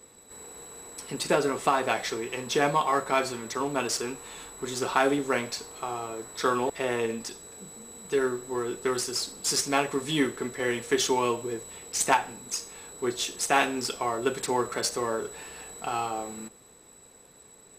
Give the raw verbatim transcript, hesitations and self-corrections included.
in two thousand five actually, in JAMA Archives of Internal Medicine, which is a highly ranked uh, journal, and there were there was this systematic review comparing fish oil with statins, which statins are Lipitor, Crestor, um,